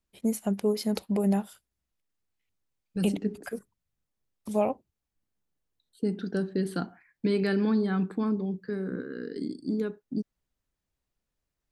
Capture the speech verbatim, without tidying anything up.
finisse un peu aussi notre bonheur. Bah, Et c'était donc, euh, voilà. C'est tout à fait ça. Mais également, il y a un point, donc, euh, il y a,